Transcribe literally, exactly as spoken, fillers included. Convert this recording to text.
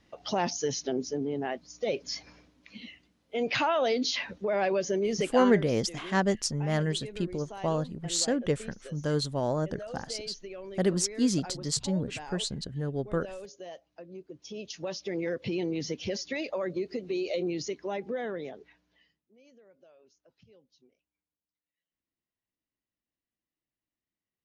class systems in the United States. In college, where I was a music honors student... In former days, the habits and manners of people of quality were so different from those of all other classes that it was easy to distinguish persons of noble birth. Those that you could teach Western European music history, or you could be a music librarian. Neither of those appealed to me.